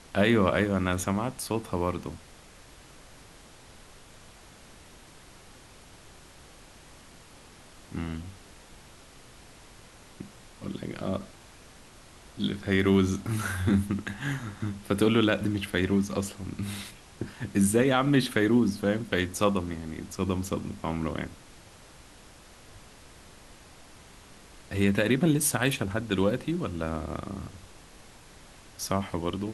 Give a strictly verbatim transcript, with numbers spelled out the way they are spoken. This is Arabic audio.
ايوه ايوه، انا سمعت صوتها برضو. امم. اقول لك اه، اللي فيروز. فتقول له لا دي مش فيروز اصلا. ازاي يا عم مش فيروز؟ فاهم؟ فيتصدم يعني، يتصدم صدمة عمره يعني. هي تقريبا لسه عايشة لحد دلوقتي ولا؟ صح برضو.